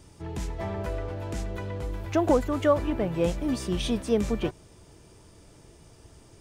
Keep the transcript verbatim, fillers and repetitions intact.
中国苏州日本人遇袭事件不止